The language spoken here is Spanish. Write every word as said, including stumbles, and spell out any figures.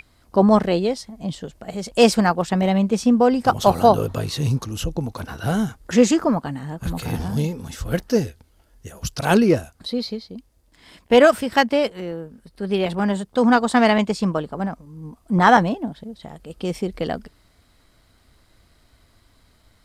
como reyes en sus países. Es una cosa meramente simbólica. Estamos Ojo. hablando de países incluso como Canadá. Sí, sí, como Canadá. Como es que Canadá. es muy, muy fuerte. Y Australia. Sí, sí, sí. Pero fíjate, eh, tú dirías, bueno, esto es una cosa meramente simbólica. Bueno, nada menos, ¿eh? O sea, que hay que decir que, la,